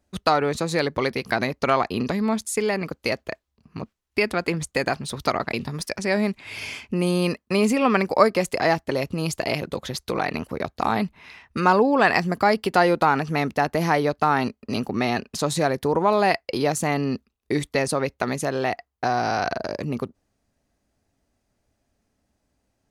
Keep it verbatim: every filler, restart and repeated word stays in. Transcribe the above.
suhtauduin sosiaalipolitiikkaan todella intohimoisesti silleen, niin kuin tiedätte, mutta tietävät ihmiset tietää, että mä suhtaudun aika intohimoisesti asioihin, niin, niin silloin mä niin kuin oikeasti ajattelin, että niistä ehdotuksista tulee niin kuin jotain. Mä luulen, että me kaikki tajutaan, että meidän pitää tehdä jotain niin kuin meidän sosiaaliturvalle ja sen yhteensovittamiselle öö, niin kuin